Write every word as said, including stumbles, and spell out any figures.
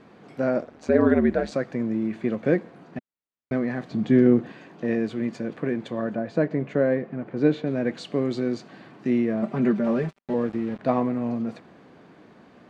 The, today we're going to be dissecting the fetal pig. And what we have to do is we need to put it into our dissecting tray in a position that exposes the uh, underbelly, or the abdominal and the th